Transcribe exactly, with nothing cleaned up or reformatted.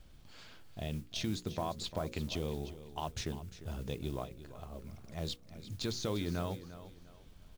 and choose the Bob, Spike, and Joe option uh, that you like. Um, as just so you know,